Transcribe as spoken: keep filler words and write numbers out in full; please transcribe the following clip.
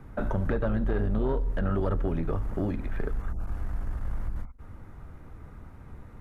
completamente desnudo en un lugar público. Uy, qué feo.